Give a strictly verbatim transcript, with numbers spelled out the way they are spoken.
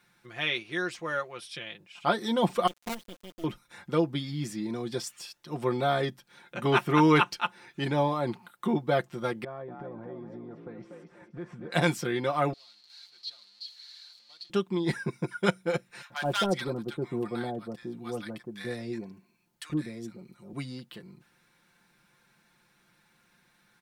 Hey, here's where it was changed. I, you know, at first I thought that would be easy, you know, just overnight, go through it, you know, and go back to that guy and tell him, hey, he's in your face. This is the answer, you know. I it took me, I thought it was going to take me overnight, but it was like a day and two days and a week and